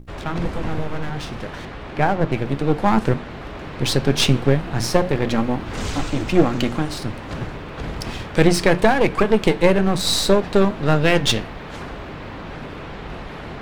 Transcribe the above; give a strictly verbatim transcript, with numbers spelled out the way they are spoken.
tramite una nuova nascita. Galati capitolo quattro, versetto cinque a sette, leggiamo in più anche questo. Per riscattare quelli che erano sotto la legge,